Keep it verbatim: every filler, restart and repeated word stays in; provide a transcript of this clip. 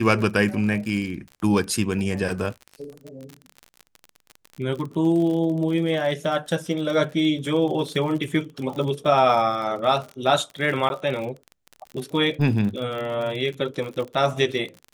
बात बताई तुमने कि टू अच्छी बनी है ज्यादा। मेरे को टू मूवी में ऐसा अच्छा सीन लगा कि जो वो सेवेंटी फिफ्थ मतलब उसका लास्ट ट्रेड मारता है ना वो, उसको एक हम्म हम्म। अ, ये करते मतलब टास्क देते